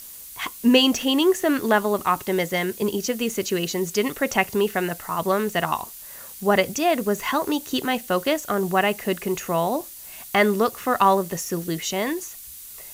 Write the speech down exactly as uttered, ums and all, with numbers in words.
Maintaining some level of optimism in each of these situations didn't protect me from the problems at all. What it did was help me keep my focus on what I could control and look for all of the solutions